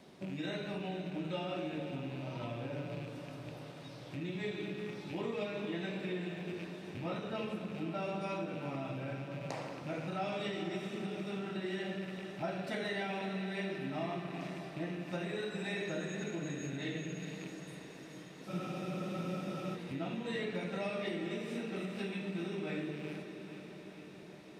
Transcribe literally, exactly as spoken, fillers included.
இரக்கமும் உண்டாயிருப்பதாக. இனிமேல் ஒருவர் எனக்கு வருத்தம் உண்டாகாதிருப்பானாக. கர்த்தராகிய இயேசு கிறிஸ்துவினுடைய அச்சடையாளர்களே நான் என் சரீரத்திலே தரித்துக் கொண்டிருக்கிறேன். நம்முடைய கர்த்தராகிய இயேசு கிறிஸ்துவின் கிருபை